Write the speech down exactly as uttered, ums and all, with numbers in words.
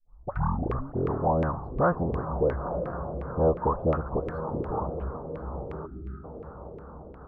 Their wine is surprisingly quick, though of course not as quick as keyboard.